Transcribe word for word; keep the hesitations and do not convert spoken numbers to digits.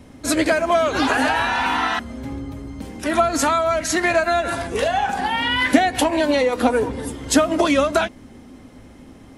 맞습니까, 여러분? 이번 사월 십일에는 대통령의 역할을 정부 여당